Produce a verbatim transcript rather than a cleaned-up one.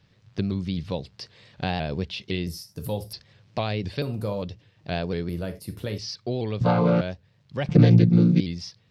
the movie Vault, uh, which is the vault by the film god, uh, where we like to place all of our recommended movies